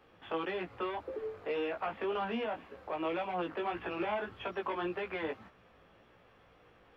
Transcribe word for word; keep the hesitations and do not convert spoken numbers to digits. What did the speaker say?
sobre esto. Eh, hace unos días, cuando hablamos del tema del celular, yo te comenté que